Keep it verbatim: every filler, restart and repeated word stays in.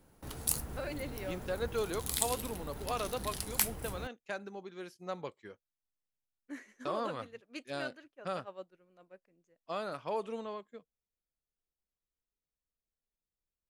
Öyle diyor. İnternet öyle yok. Hava durumuna bu arada bakıyor. Muhtemelen kendi mobil verisinden bakıyor. Tamam mı? Olabilir. Bitmiyordur yani, ki o da hava durumuna bakınca. Aynen hava durumuna bakıyor.